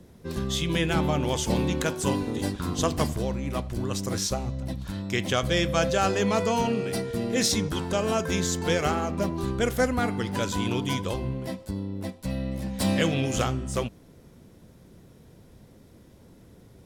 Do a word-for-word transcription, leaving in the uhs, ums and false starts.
Si menavano a suon di cazzotti, salta fuori la pulla stressata che ci aveva già le madonne e si butta alla disperata per fermar quel casino di donne. È un'usanza un